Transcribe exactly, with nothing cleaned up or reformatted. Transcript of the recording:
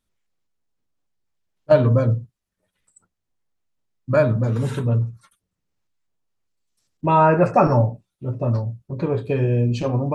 Bello, bello, bello, bello, molto bello. Ma in realtà no, in realtà no, anche perché diciamo non